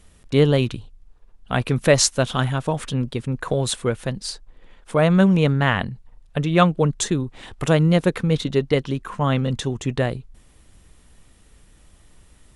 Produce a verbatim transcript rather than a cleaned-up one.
Dear lady, I confess that I have often given cause for offence, for I am only a man, and a young one too, but I never committed a deadly crime until today.